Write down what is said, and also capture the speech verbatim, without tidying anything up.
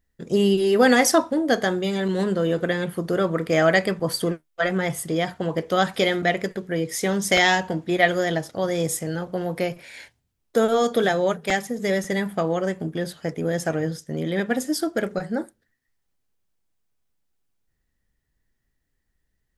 Y bueno, eso apunta también el mundo, yo creo, en el futuro, porque ahora que postulan varias maestrías, como que todas quieren ver que tu proyección sea cumplir algo de las O D S, ¿no? Como que todo tu labor que haces debe ser en favor de cumplir su objetivo de desarrollo sostenible. Y me parece súper, pues, ¿no?